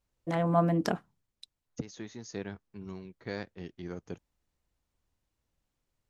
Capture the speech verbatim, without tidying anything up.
en algún momento. Si soy sincero, nunca he ido a terapia.